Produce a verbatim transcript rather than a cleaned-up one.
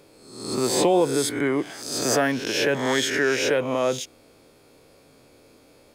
The sole of this boot is designed to shed moisture, shed mud.